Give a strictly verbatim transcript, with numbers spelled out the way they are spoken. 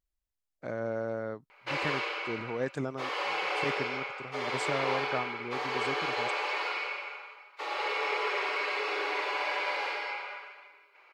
آه دي كانت الهوايات اللي انا فاكر ان انا كنت اروح المدرسه وارجع من الواجب اذاكر وخلاص.